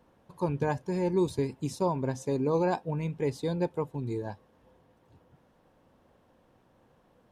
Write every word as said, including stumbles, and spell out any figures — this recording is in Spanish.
Con estos contrastes de luces y sombras se logra una impresión de profundidad.